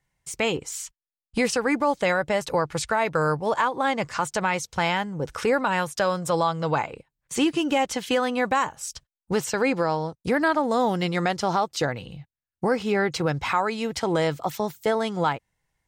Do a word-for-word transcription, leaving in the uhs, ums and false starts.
Space. Your Cerebral therapist or prescriber will outline a customized plan with clear milestones along the way, so you can get to feeling your best. With Cerebral, you're not alone in your mental health journey. We're here to empower you to live a fulfilling life.